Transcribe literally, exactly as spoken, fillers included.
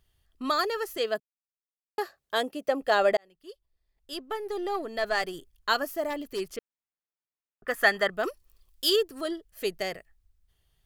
మానవ సేవకు అంకితం కావడానికి, ఇబ్బందుల్లో ఉన్నవారి అవసరాలు తీర్చడానికి ఒక సందర్భం ఈద్ ఉల్ ఫితర్.